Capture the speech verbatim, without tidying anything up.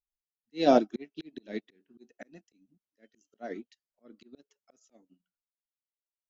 They are greatly delighted with anything that is bright or giveth a sound.